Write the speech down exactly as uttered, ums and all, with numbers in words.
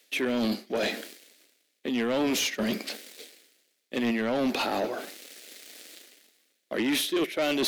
your own way, in your own strength, and in your own power? Are you still trying to